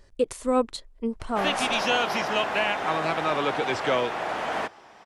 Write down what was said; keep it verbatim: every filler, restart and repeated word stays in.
It throbbed and passed. I think he deserves his lockdown. Alan, have another look at this goal.